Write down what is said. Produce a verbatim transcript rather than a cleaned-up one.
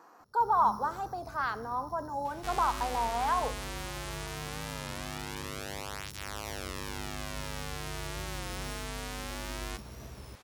ก็บอกว่าให้ไปถามน้องคนนู้นก็บอกไปแล้ว